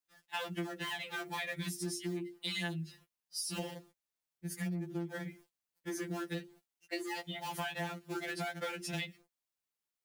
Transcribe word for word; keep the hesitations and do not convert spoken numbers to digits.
Now never dining on white Augustus you and soul is coming to Blu-ray. Is it worth it? Is it? You will find out. We're going to talk about it tonight.